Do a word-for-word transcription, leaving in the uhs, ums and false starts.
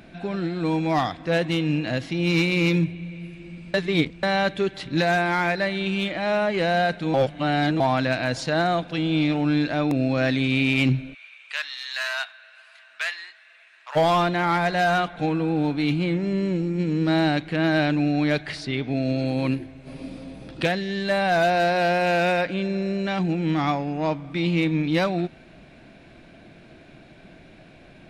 كل معتد أثيم الذي لا تتلى عليه آيات القرآن قال أساطير الأولين كلا بل ران على قلوبهم ما كانوا يكسبون كلا إنهم عن ربهم يوم